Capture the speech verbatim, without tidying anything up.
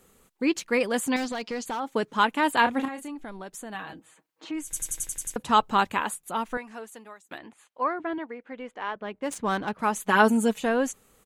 Reach great listeners like yourself with podcast advertising from Libsyn Ads. Choose top podcasts offering host endorsements, or run a reproduced ad like this one across thousands of shows